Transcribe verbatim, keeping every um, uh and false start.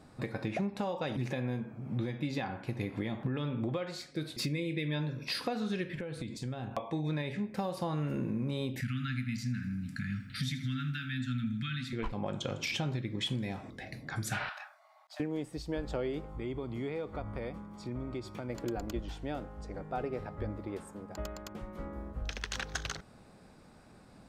같은 흉터가 일단은 눈에 띄지 않게 되고요. 물론 모발 이식도 진행이 되면 추가 수술이 필요할 수 있지만 앞부분에 흉터선이 드러나게 되지는 않으니까요. 굳이 권한다면 저는 모발 이식을 더 먼저 추천드리고 싶네요. 네, 감사합니다. 질문 있으시면 저희 네이버 뉴헤어 카페 질문 게시판에 글 남겨주시면 제가 빠르게 답변 드리겠습니다.